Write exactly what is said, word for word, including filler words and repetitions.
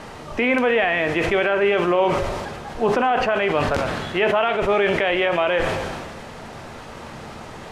तीन बजे आए हैं, जिसकी वजह से ये व्लॉग उतना अच्छा नहीं बन सका। ये सारा कसूर इनका है, ये हमारे